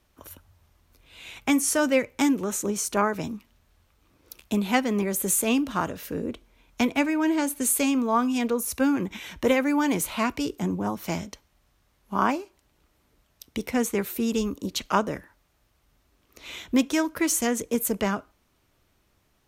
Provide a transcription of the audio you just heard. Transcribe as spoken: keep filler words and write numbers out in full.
And so they're endlessly starving. In heaven, there's the same pot of food, and everyone has the same long-handled spoon, but everyone is happy and well-fed. Why? Because they're feeding each other. McGilchrist says it's about